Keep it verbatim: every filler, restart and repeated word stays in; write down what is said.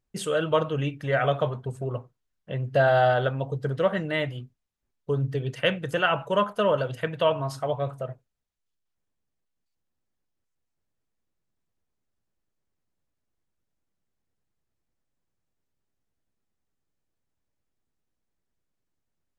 سؤال برضو ليك ليه علاقة بالطفولة. انت لما كنت بتروح النادي كنت بتحب تلعب كورة اكتر ولا بتحب تقعد مع اصحابك اكتر؟